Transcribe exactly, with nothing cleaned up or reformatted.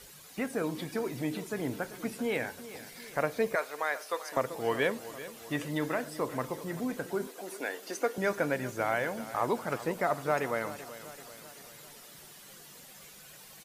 Специи лучше всего измельчить самим, так вкуснее. Хорошенько отжимая сок с моркови. Если не убрать сок, морковь не будет такой вкусной. Чеснок мелко нарезаю, а лук хорошенько обжариваем.